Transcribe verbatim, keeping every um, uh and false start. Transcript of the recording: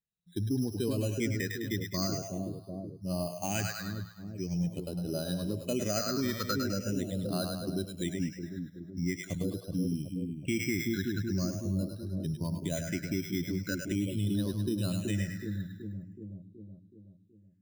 सिद्धू मूसेवाला की डेथ के बाद आज जो हमें पता चला है, मतलब कल रात को ये पता चला था, लेकिन आज सुबह सुबह ही ये खबर के के कृष्ण कुमार जिनको हम प्यार से के के जो उनका तेज नहीं है उससे जानते हैं,